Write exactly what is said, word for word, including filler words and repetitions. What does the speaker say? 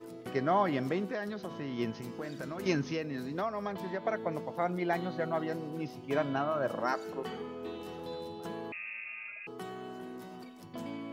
Que no, y en veinte años así, y en cincuenta, ¿no? Y en cien, y no, no manches, ya para cuando pasaban mil años ya no había ni siquiera nada de rastros.